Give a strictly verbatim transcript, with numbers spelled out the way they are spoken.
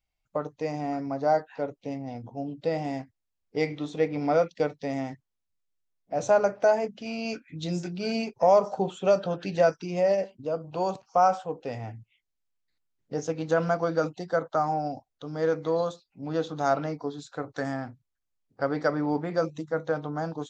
पढ़ते हैं, मजाक करते हैं, घूमते हैं, एक दूसरे की मदद करते हैं। ऐसा लगता है कि जिंदगी और खूबसूरत होती जाती है जब दोस्त पास होते हैं। जैसे कि जब मैं कोई गलती करता हूँ तो मेरे दोस्त मुझे सुधारने की कोशिश करते हैं, कभी कभी वो भी गलती करते हैं तो मैं उनको